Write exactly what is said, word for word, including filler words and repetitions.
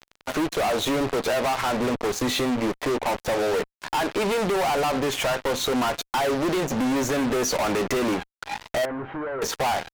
free to assume whatever handling position you feel comfortable with. And even though I love this tripod so much, I wouldn't be using this on the daily. And here is why.